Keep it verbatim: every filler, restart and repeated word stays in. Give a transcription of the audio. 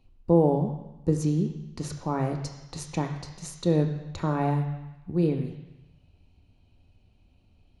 bore, busy, disquiet, distract, disturb, tire, weary.